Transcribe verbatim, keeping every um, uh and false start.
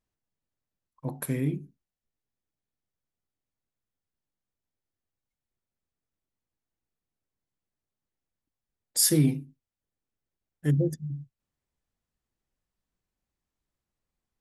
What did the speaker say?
Ok, sí. Es decir,